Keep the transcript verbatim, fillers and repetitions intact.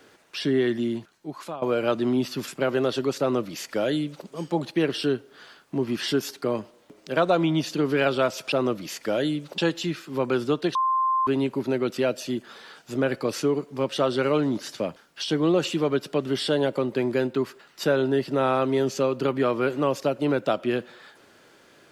przyjęli uchwałę Rady Ministrów w sprawie naszego stanowiska i no, punkt pierwszy mówi wszystko. Rada Ministrów wyraża stanowiska i przeciw wobec dotychczasowych wyników negocjacji z Mercosur w obszarze rolnictwa, w szczególności wobec podwyższenia kontyngentów celnych na mięso drobiowe na ostatnim etapie